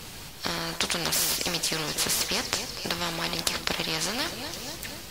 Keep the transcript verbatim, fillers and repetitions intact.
Тут у нас имитируется свет, два маленьких прорезаны.